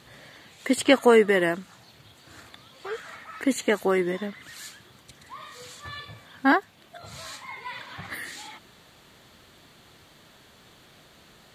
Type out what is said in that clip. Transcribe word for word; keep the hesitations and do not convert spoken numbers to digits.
Pechga qo'yib beram. Pechga qo'yib beram. Ha?